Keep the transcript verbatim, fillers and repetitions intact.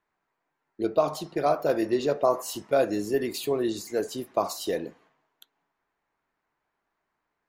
Le Parti pirate avait déjà participé à des élections législatives partielles.